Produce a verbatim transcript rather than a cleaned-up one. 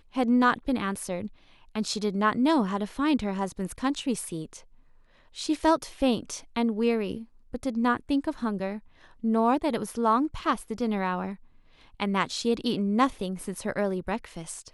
had not been answered, and she did not know how to find her husband's country seat. She felt faint and weary, but did not think of hunger, nor that it was long past the dinner hour, and that she had eaten nothing since her early breakfast.